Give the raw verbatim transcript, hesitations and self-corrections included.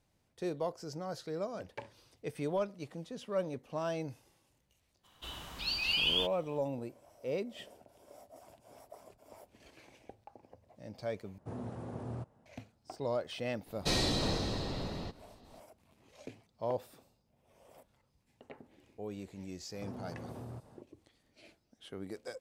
Two boxes nicely lined. If you want, you can just run your plane right along the edge and take a slight chamfer off, or you can use sandpaper. Make sure we get that